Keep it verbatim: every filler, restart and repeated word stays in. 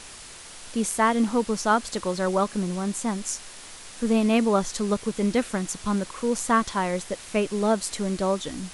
These sad and hopeless obstacles are welcome in one sense, for they enable us to look with indifference upon the cruel satires that fate loves to indulge in.